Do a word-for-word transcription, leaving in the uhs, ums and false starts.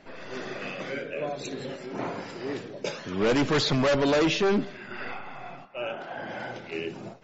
Ready for some revelation?